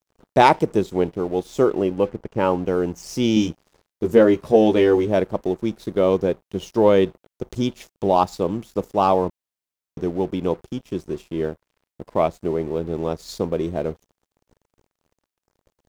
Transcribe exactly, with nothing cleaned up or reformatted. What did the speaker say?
back at this winter, we'll certainly look at the calendar and see the very cold air we had a couple of weeks ago that destroyed the peach blossoms, the flower. There will be no peaches this year across New England unless somebody had a